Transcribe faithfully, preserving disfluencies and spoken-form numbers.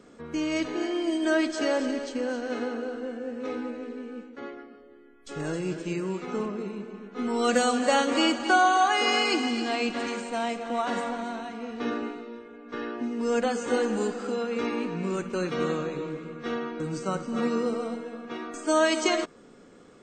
tiết nơi chân trời. Trời chiều tôi mùa đông đang đi tới, ngày thì dài quá dài. Mưa đã rơi mù khơi, mưa tơi vơi, từng giọt mưa rơi trên